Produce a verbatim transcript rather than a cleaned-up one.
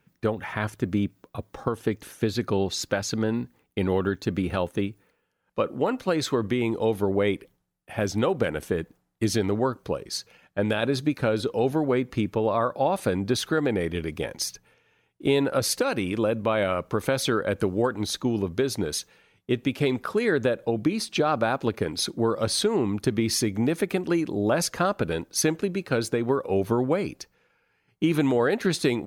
don't have to be a perfect physical specimen in order to be healthy. But one place where being overweight has no benefit is in the workplace. And that is because overweight people are often discriminated against. In a study led by a professor at the Wharton School of Business, it became clear that obese job applicants were assumed to be significantly less competent simply because they were overweight. Even more interesting,